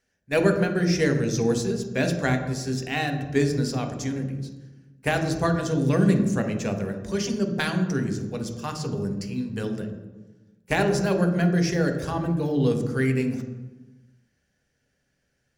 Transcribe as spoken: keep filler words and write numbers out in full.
Network members share resources, best practices, and business opportunities. Catalyst partners are learning from each other and pushing the boundaries of what is possible in team building. Catalyst Network members share a common goal of creating